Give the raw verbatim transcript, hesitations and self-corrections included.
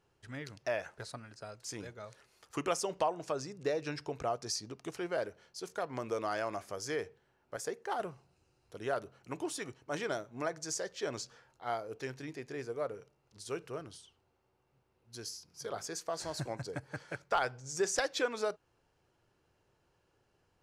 mesmo? É. Personalizado. Sim. Legal. Fui pra São Paulo, não fazia ideia de onde comprar o tecido, porque eu falei, velho, se eu ficar mandando a Elna fazer, vai sair caro, tá ligado? Eu não consigo. Imagina, moleque de dezessete anos. Ah, eu tenho trinta e três agora, dezoito anos? Sei lá, vocês façam as contas aí. Tá, dezessete anos a...